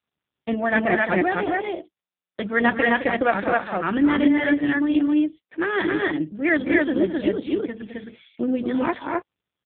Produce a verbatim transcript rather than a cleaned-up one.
and we're not going to talk about it? Like, we're not going to talk about how common that is in our families? Come on. We're, we're the Jews, because when we talk